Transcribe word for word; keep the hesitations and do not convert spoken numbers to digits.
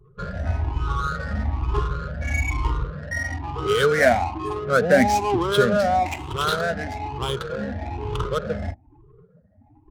Here we are. All right, thanks. Change. What the...